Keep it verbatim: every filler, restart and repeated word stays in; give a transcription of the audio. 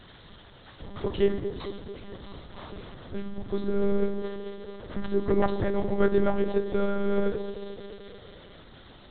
Ok. Je vous propose de, de commencer, donc on va démarrer cette... Euh